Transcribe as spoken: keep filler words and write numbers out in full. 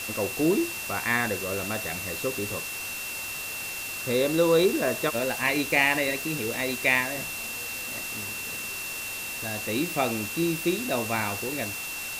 cầu cuối, và A được gọi là ma trận hệ số kỹ thuật. Thì em lưu ý là trong gọi là a i ca đây, ký hiệu a i ca đấy, là tỷ phần chi phí đầu vào của ngành